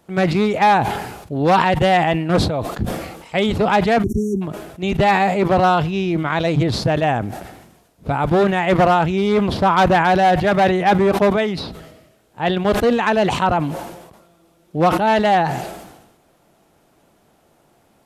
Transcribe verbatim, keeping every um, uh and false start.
المجيء وأداء النسك، حيث أجبتم نداء إبراهيم عليه السلام. فأبونا إبراهيم صعد على جبل أبي قبيس المطل على الحرم وقال: